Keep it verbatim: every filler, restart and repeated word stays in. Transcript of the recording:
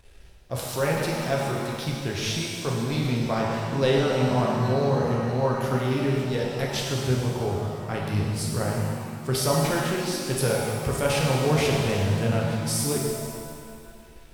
A frantic effort to keep their sheep from leaving by layering on more and more creative yet extra-biblical ideas, right? For some churches, it's a professional worship band and a slick